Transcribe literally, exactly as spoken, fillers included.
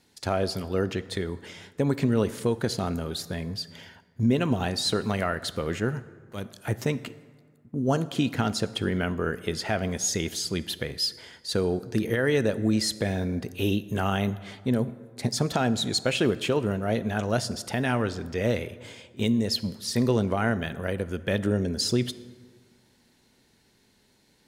and allergic to, then we can really focus on those things, minimize certainly our exposure. But I think one key concept to remember is having a safe sleep space. So the area that we spend eight, nine, you know, ten, sometimes, especially with children, right, and adolescents, ten hours a day in this single environment, right, of the bedroom and the sleep